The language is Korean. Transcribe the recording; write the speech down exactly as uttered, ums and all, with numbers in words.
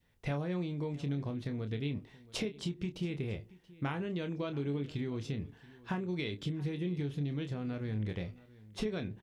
대화형 인공지능 검색 모델인 챗지피티에 대해 많은 연구와 노력을 기울여오신 한국의 김세준 교수님을 전화로 연결해 최근